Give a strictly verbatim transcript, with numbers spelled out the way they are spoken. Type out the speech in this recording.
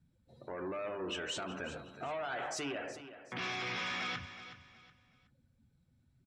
Or Lowe's or something. All right, see ya.